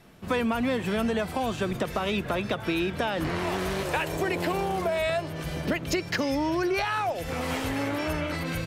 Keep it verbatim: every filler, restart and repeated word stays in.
Je m'appelle Emmanuel, je viens de la France, j'habite à Paris, Paris capitale. That's pretty cool, man! Pretty cool, yeah!